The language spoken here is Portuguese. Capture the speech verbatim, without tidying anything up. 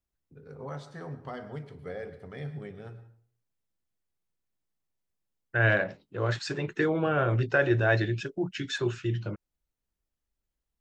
Eu acho que ter um pai muito velho também é ruim, né? É, eu acho que você tem que ter uma vitalidade ali pra você curtir com seu filho também.